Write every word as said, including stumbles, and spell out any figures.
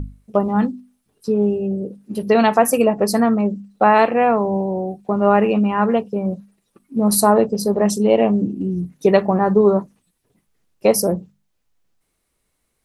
Bueno, que yo tengo una fase que las personas me barra o cuando alguien me habla que no sabe que soy brasilera y queda con la duda. ¿Qué soy?